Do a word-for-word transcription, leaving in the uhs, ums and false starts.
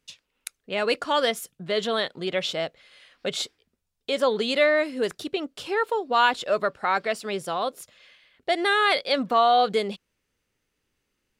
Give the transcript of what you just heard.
Yeah, we call this vigilant leadership, which is a leader who is keeping careful watch over progress and results, but not involved in